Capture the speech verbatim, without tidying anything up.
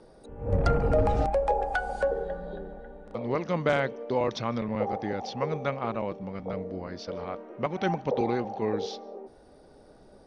Welcome back to our channel mga katigats. Magandang araw at magandang buhay sa lahat. Bago tayo magpatuloy, of course,